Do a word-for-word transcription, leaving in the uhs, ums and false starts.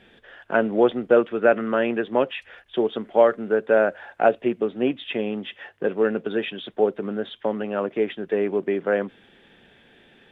and wasn't built with that in mind as much. So it's important that uh, as people's needs change, that we're in a position to support them, and this funding allocation today will be very important.